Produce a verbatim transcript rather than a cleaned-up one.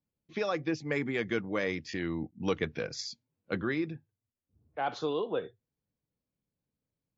feel like this may be a good way to look at this. Agreed? Absolutely.